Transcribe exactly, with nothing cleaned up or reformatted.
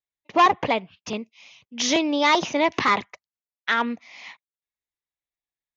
pedwar plentyn driniaeth yn y parc am